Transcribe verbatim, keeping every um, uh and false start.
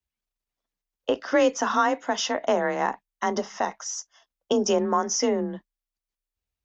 It creates a high pressure area and affects Indian monsoon.